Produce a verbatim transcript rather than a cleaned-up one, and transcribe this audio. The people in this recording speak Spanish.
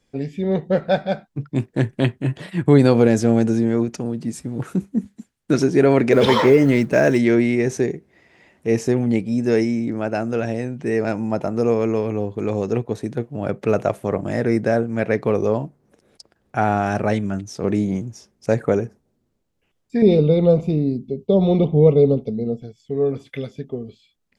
Malísimo. Uy, no, pero en ese momento sí me gustó muchísimo. No sé si era porque era pequeño y tal, y yo vi ese, ese muñequito ahí matando a la gente, ma- matando los, los, los, los otros cositos como el plataformero y tal. Me recordó a Rayman's Origins. ¿Sabes cuál es? Sí, el Rayman, sí. to- Todo el mundo jugó Rayman también. O sea, es uno de los clásicos